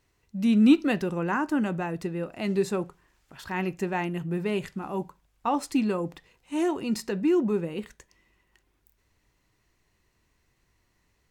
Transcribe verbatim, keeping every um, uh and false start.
die niet met de rollator naar buiten wil en dus ook waarschijnlijk te weinig beweegt, maar ook als die loopt heel instabiel beweegt,